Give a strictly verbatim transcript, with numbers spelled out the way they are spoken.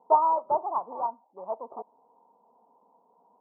ได้ได้สถานที่ยังหรือให้ตัวคิด